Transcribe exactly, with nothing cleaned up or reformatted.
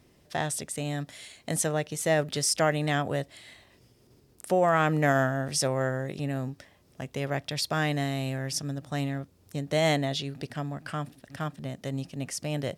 FAST exam. And so, like you said, just starting out with forearm nerves or, you know, like the erector spinae or some of the planar. And then as you become more conf- confident, then you can expand it.